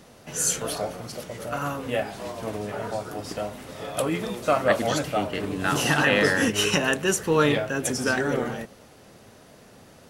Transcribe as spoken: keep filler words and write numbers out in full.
First off and stuff like that. Um, yeah, totally unblockable stuff. Oh, you even thought about I could just take it and not yeah, care. Yeah, at this point, yeah. that's it's exactly right.